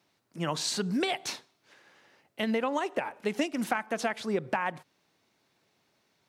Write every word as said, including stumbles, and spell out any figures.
you know, submit. And they don't like that. They think, in fact, that's actually a bad thing.